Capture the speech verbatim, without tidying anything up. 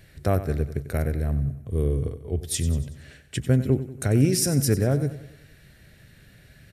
rezultatele pe care le-am uh, obținut, ci pentru ca ei să înțeleagă